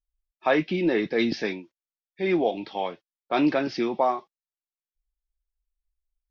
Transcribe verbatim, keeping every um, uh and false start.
喺堅尼地城希皇台等緊小巴